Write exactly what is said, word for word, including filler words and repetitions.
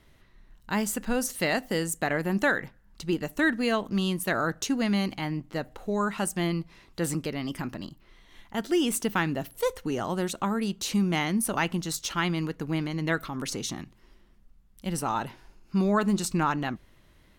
I suppose fifth is better than third. To be the third wheel means there are two women and the poor husband doesn't get any company. At least if I'm the fifth wheel, there's already two men, so I can just chime in with the women in their conversation. It is odd. More than just an odd number.